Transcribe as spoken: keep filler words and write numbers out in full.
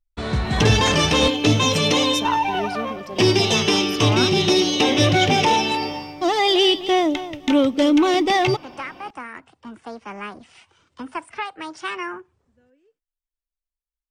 Adopt a dog and save a life. And subscribe my channel.